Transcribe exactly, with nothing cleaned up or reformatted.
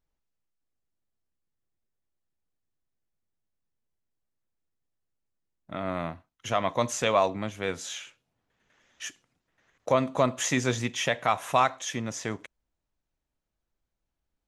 Ah, já me aconteceu algumas vezes. Quando, quando precisas de ir checar factos e não sei o quê.